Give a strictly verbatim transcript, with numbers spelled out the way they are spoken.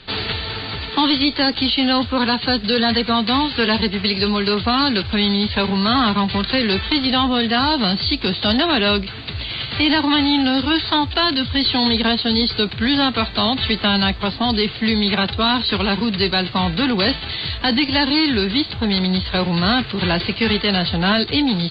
En visite à Chisinau pour la fête de l'indépendance de la République de Moldova, le Premier ministre roumain a rencontré le président moldave ainsi que son homologue. Et la Roumanie ne ressent pas de pression migrationniste plus importante suite à un accroissement des flux migratoires sur la route des Balkans de l'Ouest, a déclaré le vice-premier ministre roumain pour la sécurité nationale et ministre